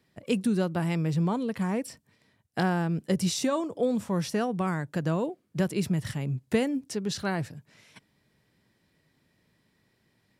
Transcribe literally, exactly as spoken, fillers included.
Ik doe dat bij hem met zijn mannelijkheid. Um, het is zo'n onvoorstelbaar cadeau. Dat is met geen pen te beschrijven.